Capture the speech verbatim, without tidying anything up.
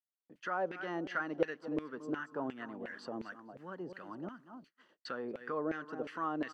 Drive again, trying to get it to move. It's not going anywhere. So I'm like, what is going on? So I go around to the front. I